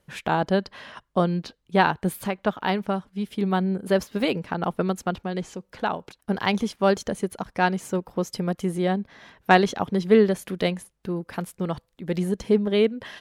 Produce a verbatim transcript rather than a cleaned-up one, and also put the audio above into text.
startet. Und ja, das zeigt doch einfach, wie viel man selbst bewegen kann, auch wenn man es manchmal nicht so glaubt. Und eigentlich wollte ich das jetzt auch gar nicht so groß thematisieren, weil ich auch nicht will, dass du denkst, du kannst nur noch über diese Themen reden.